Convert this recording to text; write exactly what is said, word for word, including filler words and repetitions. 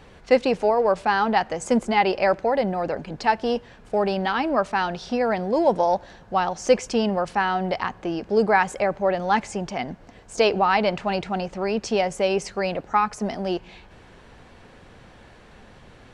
fifty-four were found at the Cincinnati Airport in northern Kentucky, forty-nine were found here in Louisville, while sixteen were found at the Bluegrass Airport in Lexington. Statewide in twenty twenty-three, T S A screened approximately